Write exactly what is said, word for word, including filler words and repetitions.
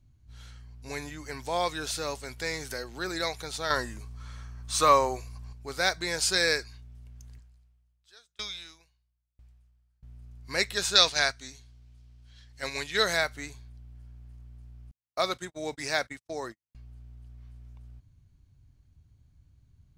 when you involve yourself in things that really don't concern you. So with that being said, just do you, make yourself happy, and when you're happy, other people will be happy for you.